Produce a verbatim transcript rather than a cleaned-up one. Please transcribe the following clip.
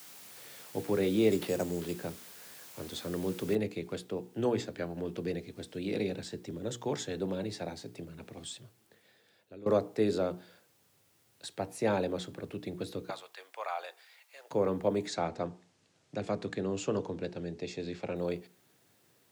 Oppure ieri c'era musica, quando sanno molto bene che questo, noi sappiamo molto bene che questo ieri era settimana scorsa e domani sarà settimana prossima. La loro attesa spaziale, ma soprattutto in questo caso temporale, è ancora un po' mixata dal fatto che non sono completamente scesi fra noi.